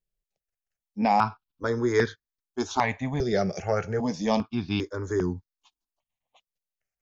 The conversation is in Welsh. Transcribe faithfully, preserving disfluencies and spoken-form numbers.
Na, mae'n wir, bydd rhaid i William rhoi'r newyddion iddi yn fyw.